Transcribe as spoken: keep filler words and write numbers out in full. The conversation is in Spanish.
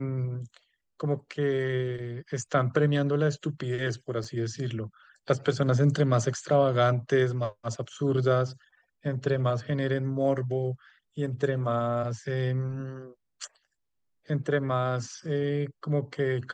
mm, como que están premiando la estupidez, por así decirlo. Las personas entre más extravagantes, más, más absurdas, entre más generen morbo y entre más, em, entre más eh, como que